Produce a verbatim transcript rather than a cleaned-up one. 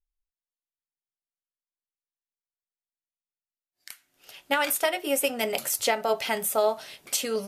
Now, instead of using the NYX Jumbo pencil to